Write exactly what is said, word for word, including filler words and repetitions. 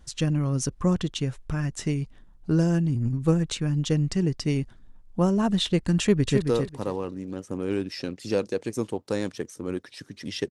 General is a prodigy of piety, learning, virtue and gentility, while lavishly contributed to... Para var diyeyim ben sana, öyle düşünüyorum. Ticaret yapacaksan toptan yapacaksın. Böyle küçük küçük iş